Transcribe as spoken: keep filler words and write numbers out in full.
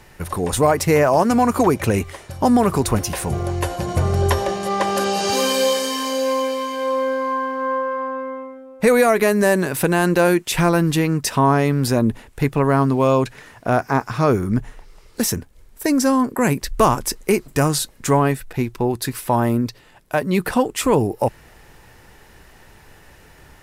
Of course, right here on the Monocle Weekly on Monocle twenty-four. Here we are again then, Fernando, challenging times and people around the world uh, at home. Listen, things aren't great, but it does drive people to find uh, new cultural opportunities.